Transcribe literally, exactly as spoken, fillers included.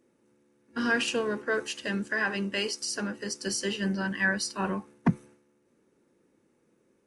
Maharshal reproached him for having based some of his decisions on Aristotle.